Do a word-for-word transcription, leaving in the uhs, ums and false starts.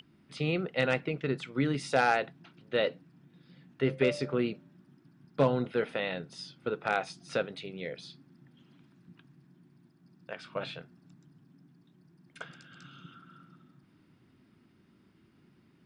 team, and I think that it's really sad that they've basically boned their fans for the past seventeen years. Next question.